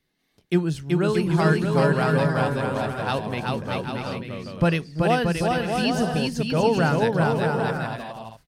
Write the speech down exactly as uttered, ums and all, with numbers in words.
It was really, it was hard, really hard to go around that round without making out, out, out, out, but it but was, but it was feasible to go around that round.